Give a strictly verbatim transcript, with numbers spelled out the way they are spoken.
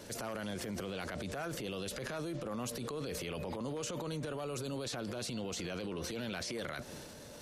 Está ahora en el centro de la capital, cielo despejado y pronóstico de cielo poco nuboso con intervalos de nubes altas y nubosidad de evolución en la sierra.